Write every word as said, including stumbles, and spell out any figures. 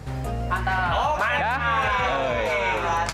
Mantap. Mantap.